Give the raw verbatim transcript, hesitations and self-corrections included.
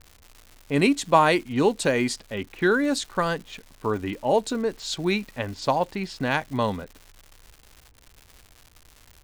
In each bite, you'll taste a curious crunch for the ultimate sweet and salty snack moment.